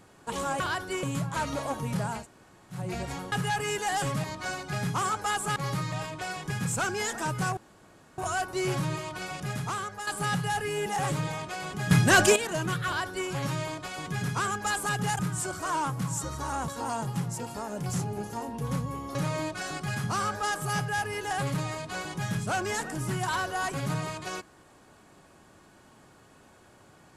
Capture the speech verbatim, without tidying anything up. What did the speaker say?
عادي الله أخيلاس هيدا دريله أمباسا سامي كتاو ودي أمباسا دريله نغيرنا عادي أمباسا در سخا سخا سخا سخا سخا أمباسا دريله سامي كزي علي